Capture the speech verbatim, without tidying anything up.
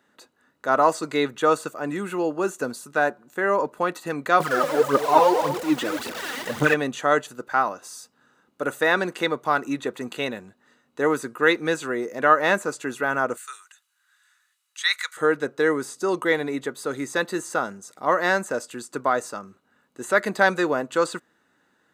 God also gave Joseph unusual wisdom so that Pharaoh appointed him governor over all of Egypt and put him in charge of the palace. But a famine came upon Egypt and Canaan. There was a great misery, and our ancestors ran out of food. Jacob heard that there was still grain in Egypt, so he sent his sons, our ancestors, to buy some. The second time they went, Joseph